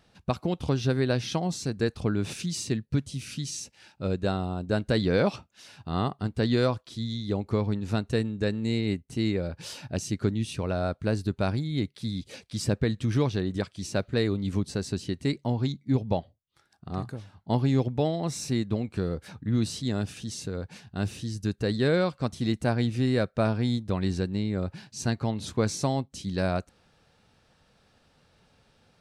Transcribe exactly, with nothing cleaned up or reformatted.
Par contre, j'avais la chance d'être le fils et le petit-fils euh, d'un, d'un tailleur, hein, un tailleur qui, il y a encore une vingtaine d'années, était euh, assez connu sur la place de Paris et qui, qui s'appelle toujours, j'allais dire qui s'appelait au niveau de sa société, Henri Urban. Hein. Henri Urban, c'est donc euh, lui aussi un fils, euh, un fils de tailleur. Quand il est arrivé à Paris dans les années euh, cinquante soixante, il a